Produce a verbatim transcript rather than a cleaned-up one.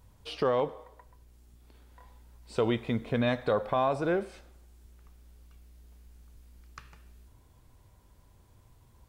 strobe. So we can connect our positive